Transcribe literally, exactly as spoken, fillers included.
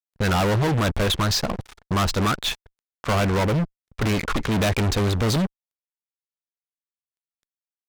"Then I will hold my purse myself, Master Much," cried Robin, putting it quickly back into his bosom.